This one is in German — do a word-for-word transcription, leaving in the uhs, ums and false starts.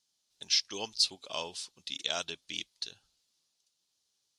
Ein Sturm zog auf und die Erde bebte.